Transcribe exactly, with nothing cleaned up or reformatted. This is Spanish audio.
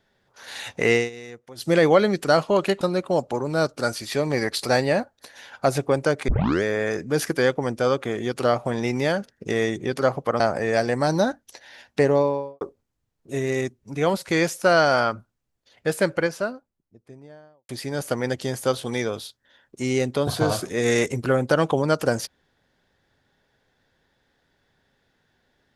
Eh, pues mira, igual en mi trabajo aquí andé como por una transición medio extraña. Haz de cuenta que eh, ves que te había comentado que yo trabajo en línea, eh, yo trabajo para una eh, alemana, pero eh, digamos que esta, esta empresa tenía oficinas también aquí en Estados Unidos y entonces Ajá. eh, implementaron como una transición